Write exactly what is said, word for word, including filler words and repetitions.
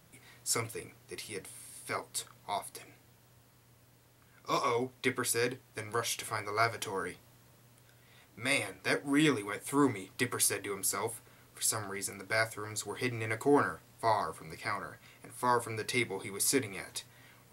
something that he had felt often. "Uh-oh," Dipper said, then rushed to find the lavatory. "Man, that really went through me," Dipper said to himself. For some reason the bathrooms were hidden in a corner, far from the counter, and far from the table he was sitting at.